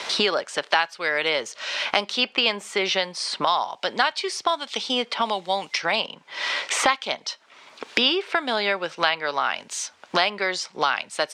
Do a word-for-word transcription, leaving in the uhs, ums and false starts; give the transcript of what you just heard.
helix, if that's where it is, and keep the incision small, but not too small that the hematoma won't drain. Second, be familiar with Langer lines. Langer's lines. That's